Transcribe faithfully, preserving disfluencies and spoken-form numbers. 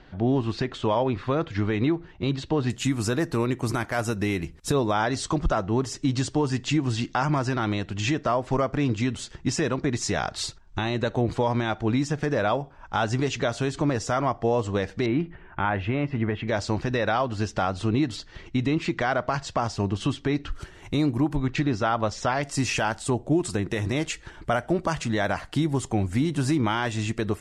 abuso sexual infanto-juvenil em dispositivos eletrônicos na casa dele. Celulares, computadores e dispositivos de armazenamento digital foram apreendidos e serão periciados. Ainda conforme a Polícia Federal, as investigações começaram após o F B I, a Agência de Investigação Federal dos Estados Unidos, identificar a participação do suspeito em um grupo que utilizava sites e chats ocultos da internet para compartilhar arquivos com vídeos e imagens de pedofilia.